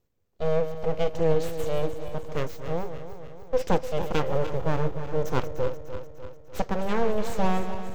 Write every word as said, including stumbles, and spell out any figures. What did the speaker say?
W drugiej części podcastu puszczacie fragment koncertu. Zapomniało mi się